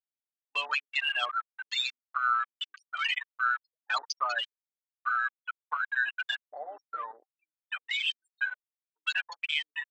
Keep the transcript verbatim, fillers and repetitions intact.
flowing in and out of the main firms, associate firms, outside firms, and partners, and then also donations to political candidates,